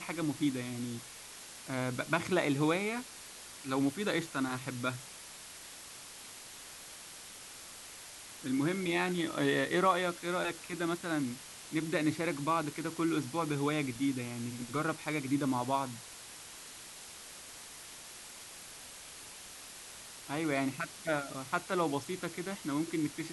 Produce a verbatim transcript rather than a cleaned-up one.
حاجة مفيدة يعني آه، ب- بخلق الهواية. لو مفيدة قشطة أنا أحبها. المهم يعني آه، إيه رأيك إيه رأيك كده مثلا نبدأ نشارك بعض كده كل أسبوع بهواية جديدة، يعني نجرب حاجة جديدة مع بعض. أيوة يعني حتى حتى لو بسيطة كده إحنا ممكن نكتشف